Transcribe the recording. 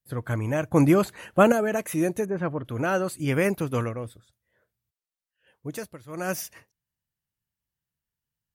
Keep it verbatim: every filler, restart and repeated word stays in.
nuestro caminar con Dios van a haber accidentes desafortunados y eventos dolorosos. Muchas personas